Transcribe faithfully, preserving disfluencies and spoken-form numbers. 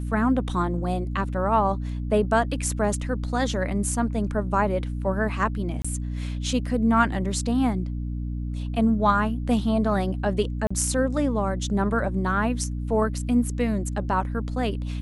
frowned upon when, after all, they but expressed her pleasure in something provided for her happiness, she could not understand. And why the handling of the absurdly large number of knives, forks, and spoons about her plate